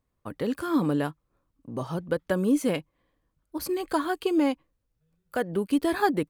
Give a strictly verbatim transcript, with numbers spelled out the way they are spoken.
Hotel کا عملہ بہت بدتمیز ہے۔ اس نے کہا کہ میں کدو کی طرح دکھ